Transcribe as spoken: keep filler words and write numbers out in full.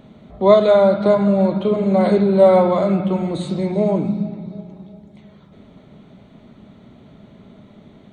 ولا تموتن إلا وأنتم مسلمون.